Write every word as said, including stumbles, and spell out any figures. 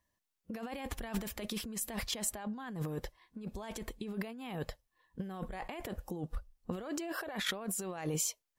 Говорят, правда, в таких местах часто обманывают, не платят и выгоняют. Но про этот клуб вроде хорошо отзывались.